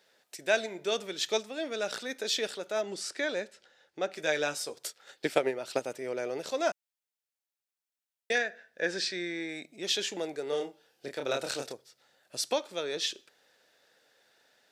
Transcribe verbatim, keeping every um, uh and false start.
תדע למדוד ולשקול דברים ולהחליט איזושהי החלטה מושכלת מה כדאי לעשות. לפעמים ההחלטה תהיה אולי לא נכונה. איזושהי, יש איזשהו מנגנון לקבלת החלטות. אז פה כבר יש